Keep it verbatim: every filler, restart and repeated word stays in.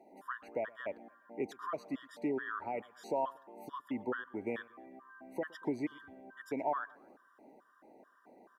baguette. Its crusty exterior hides soft, fluffy bread within. French cuisine is an art.